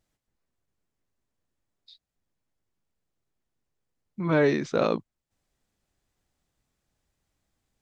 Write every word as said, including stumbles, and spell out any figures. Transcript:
भाई साहब।